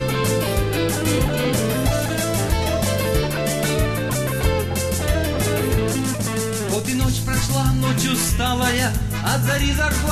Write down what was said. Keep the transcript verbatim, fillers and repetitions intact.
Вот и ночь прошла, ночь усталая, от зари зажгла